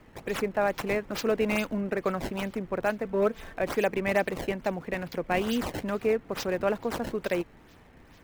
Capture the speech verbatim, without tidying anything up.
La presidenta Bachelet no solo tiene un reconocimiento importante por haber sido la primera presidenta mujer en nuestro país, sino que por sobre todas las cosas su trayectoria